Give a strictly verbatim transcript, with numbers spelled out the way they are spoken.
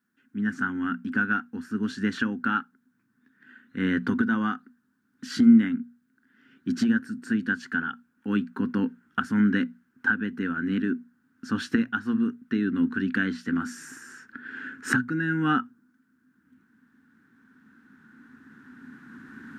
皆さんはいかがお過ごしでしょうか。えー、徳田は新年いちがつついたちから甥っ子と遊んで食べては寝る、そして遊ぶっていうのを繰り返してます。昨年は